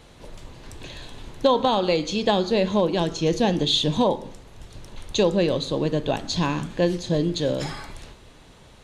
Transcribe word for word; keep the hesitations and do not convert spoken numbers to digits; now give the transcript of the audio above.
漏报累积到最后要结算的时候，就会有所谓的短差跟存折